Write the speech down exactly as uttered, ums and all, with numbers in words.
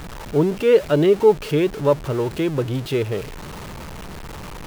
उनके अनेकों खेत व फलों के बगीचे हैं।